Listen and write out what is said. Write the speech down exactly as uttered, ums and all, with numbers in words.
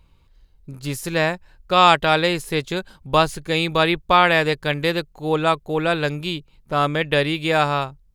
जिसलै घाट आह्‌ले हिस्से च बस्स केईं बारी प्हाड़ै दे कंढे दे कोला कोला लंघी तां में डरी गेआ हा।